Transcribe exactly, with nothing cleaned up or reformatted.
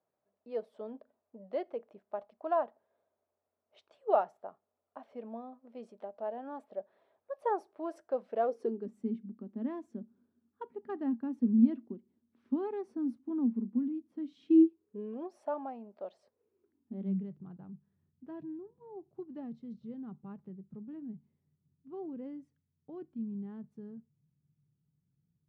Eu sunt detectiv particular." "Știu asta," afirmă vizitatoarea noastră. "Nu ți-am spus că vreau să-mi găsești bucătăreasă?" A plecat de acasă miercuri, fără să-mi spună o vorbuliță și nu s-a mai întors." "Regret, madame, dar nu mă ocup de acest gen aparte de probleme. Vă urez o dimineață